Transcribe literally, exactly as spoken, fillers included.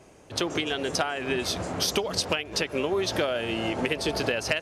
To bilerne tager et stort spring teknologisk og med hensyn til deres